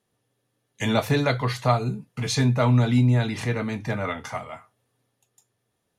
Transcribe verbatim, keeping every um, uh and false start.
En la celda costal presenta una línea ligeramente anaranjada.